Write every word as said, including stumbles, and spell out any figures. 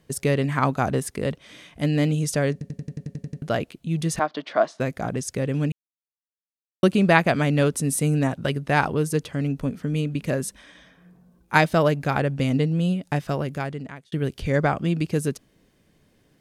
is good and how God is good. And then he started like, you just have to trust that God is good. And when he, looking back at my notes and seeing that, like that was the turning point for me, because I felt like God abandoned me. I felt like God didn't actually really care about me, because it's